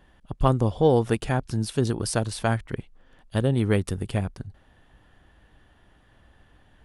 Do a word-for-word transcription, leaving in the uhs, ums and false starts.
Upon the whole, the captain's visit was satisfactory, at any rate to the captain.